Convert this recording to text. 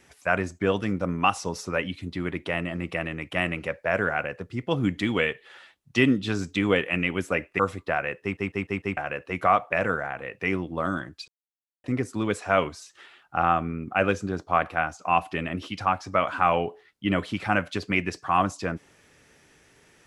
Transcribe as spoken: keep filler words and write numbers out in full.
that is building the muscles so that you can do it again and again and again and get better at it. The people who do it didn't just do it and it was like perfect at it. They, they, they, they, they at it. They got better at it. They learned. I think it's Lewis House. Um, I listen to his podcast often, and he talks about how, you know, he kind of just made this promise to him.